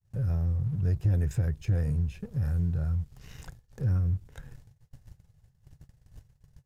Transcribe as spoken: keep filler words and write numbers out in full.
uh, they can effect change. And um, um,